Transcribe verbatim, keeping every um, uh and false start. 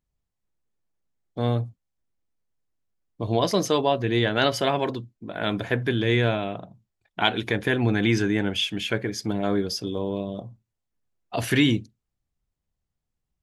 اه. ما هم اصلا سوا بعض ليه يعني؟ انا بصراحه برضو ب- انا بحب اللي هي عار- اللي كان فيها الموناليزا دي، انا مش مش فاكر اسمها قوي، بس اللي هو افري.